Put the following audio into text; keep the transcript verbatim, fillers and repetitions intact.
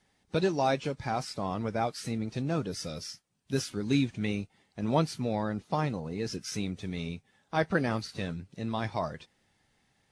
But Elijah passed on without seeming to notice us. This relieved me, and once more and finally, as it seemed to me, I pronounced him in my heart.